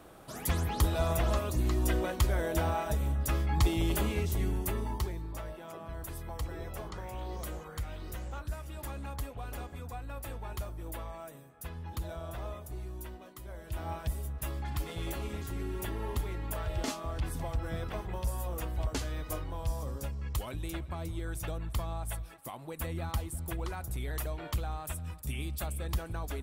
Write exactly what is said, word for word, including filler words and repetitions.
Love you and girl, I need you in my arms forevermore. I love you, I love you, I love you, I love you, I love you, I love you and girl, I need you in my arms forevermore, forevermore. One leap of years done fast. From when they high school I tear down class. Teachers say none of we